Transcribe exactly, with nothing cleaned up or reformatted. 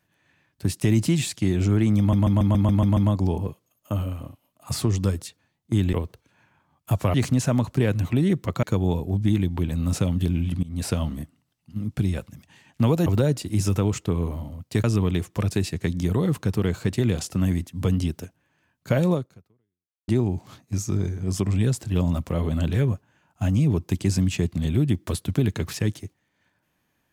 То есть, теоретически, жюри не могло осуждать или вот. А про их не самых приятных людей, пока кого убили, были на самом деле людьми не самыми приятными. Но вот оправдать из-за того, что те показывали в процессе как героев, которые хотели остановить бандита Кайла, который делал из, из ружья, стрелял направо и налево. Они, вот такие замечательные люди, поступили как всякий